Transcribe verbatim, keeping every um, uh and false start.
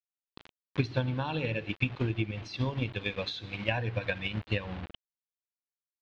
Questo animale era di piccole dimensioni e doveva assomigliare vagamente a un